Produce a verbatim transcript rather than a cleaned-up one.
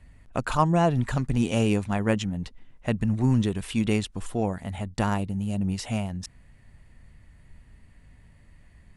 A comrade in Company A of my regiment had been wounded a few days before and had died in the enemy's hands.